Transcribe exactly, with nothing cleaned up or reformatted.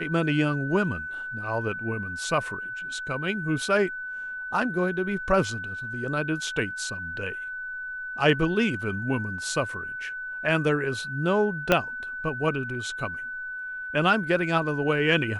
many young women, now that women's suffrage is coming, who say, "I'm going to be president of the United States someday." I believe in women's suffrage, and there is no doubt but what it is coming. And I'm getting out of the way anyhow.